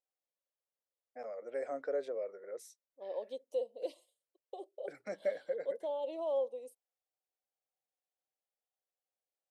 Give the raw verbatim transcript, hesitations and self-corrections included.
Ne vardı? Reyhan Karaca vardı biraz. Ay, o gitti. O tarih oldu.